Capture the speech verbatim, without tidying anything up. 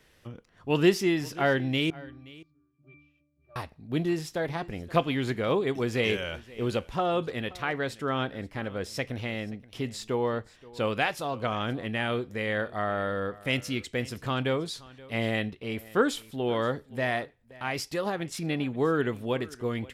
Well, this is well, this our neighbor. God, when did this start happening? A couple years ago. It was a yeah. it was a pub and a Thai restaurant and kind of a secondhand kids store. So that's all gone, and now there are fancy, expensive condos and a first floor that I still haven't seen any word of what it's going to